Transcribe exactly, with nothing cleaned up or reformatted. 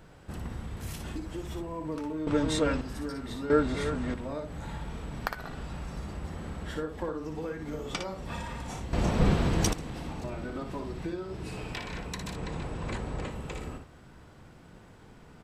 Just a little bit of lube inside the threads there, just for good luck. Sharp part of the blade goes up. Line it up on the pins.